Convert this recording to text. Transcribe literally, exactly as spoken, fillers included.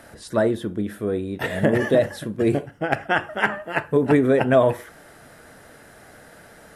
slaves would be freed and all debts would be would be written off.